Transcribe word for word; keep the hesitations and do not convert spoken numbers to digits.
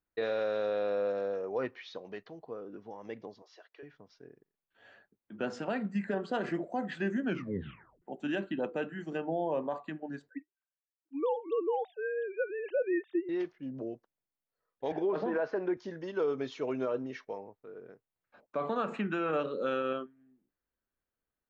Et euh, ouais, et puis c'est embêtant, quoi, de voir un mec dans un cercueil. Enfin, c'est. Ben, c'est vrai que dit comme ça, je crois que je l'ai vu, mais je... pour te dire qu'il n'a pas dû vraiment euh, marquer mon esprit. Non, non, non, c'est- j'avais j'avais essayé, puis bon. En gros, Par c'est contre, la scène de Kill Bill, euh, mais sur une heure et demie, je crois, hein. C'est- par contre, un film de, euh,